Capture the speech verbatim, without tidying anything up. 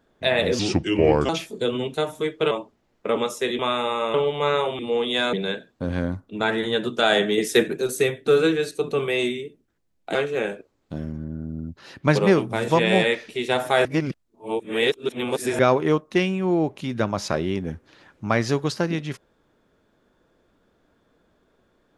É, eu, eu nunca, Suporte. eu nunca fui pra, pra uma cerimônia, uma, uma unha, né? Aham. Na linha do Daime. E sempre, eu sempre, todas as vezes que eu tomei pajé, Ah, mas, por meu, algum vamos. pajé que já faz Ele- o mesmo dos mimosas. Legal, eu tenho que dar uma saída, mas eu gostaria de